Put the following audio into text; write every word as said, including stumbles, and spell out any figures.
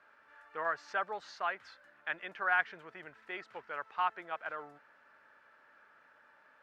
There are several sites and interactions with even Facebook that are popping up at a